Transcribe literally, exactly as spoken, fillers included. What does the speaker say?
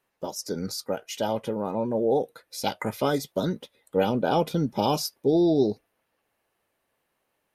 Boston scratched out a run on a walk, sacrifice bunt, ground out and passed ball.